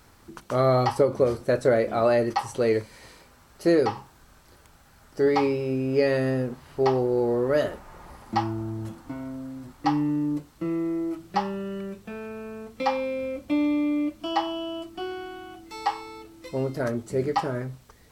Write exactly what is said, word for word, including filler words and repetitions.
Oh, so close. That's alright. I'll edit this later. Two, three, and four, and... One more time. Take your time.